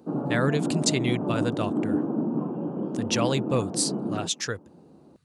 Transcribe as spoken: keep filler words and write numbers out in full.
Narrative continued by the Doctor. The Jolly Boat's last trip.